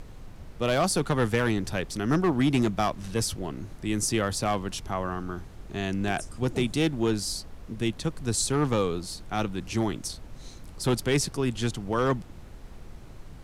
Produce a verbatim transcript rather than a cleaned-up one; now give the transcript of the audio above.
But I also cover variant types, and I remember reading about this one, the N C R salvaged power armor, and that cool. what they did was they took the servos out of the joints. So it's basically just wearable